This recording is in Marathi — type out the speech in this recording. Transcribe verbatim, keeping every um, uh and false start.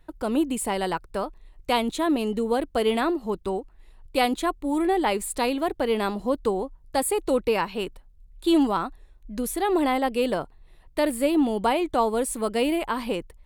कमी दिसायला लागतं, त्यांच्या मेंदूवर परिणाम होतो, त्यांच्या पूर्ण लाईफस्टाईलवर परिणाम होतो तसे तोटे आहेत किंवा दुसरं म्हणायला गेलं तर जे मोबाईल टॉवर्स वगैरे आहेत